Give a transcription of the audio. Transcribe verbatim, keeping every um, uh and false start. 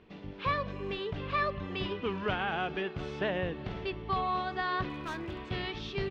Help me, help me, the rabbit said, before the hunter